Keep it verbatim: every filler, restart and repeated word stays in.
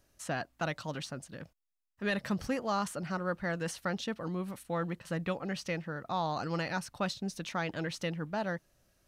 set that I called her sensitive. I'm at a complete loss on how to repair this friendship or move it forward because I don't understand her at all. And when I ask questions to try and understand her better,